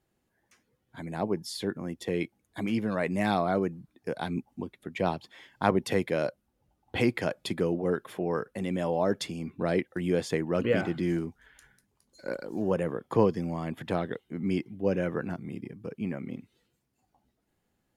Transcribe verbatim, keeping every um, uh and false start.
I mean, I would certainly take, I mean, even right now, I would, I'm looking for jobs. I would take a pay cut to go work for an M L R team, right? Or U S A Rugby yeah. to do uh, whatever, clothing line, photography, me, whatever, not media, but you know what I mean?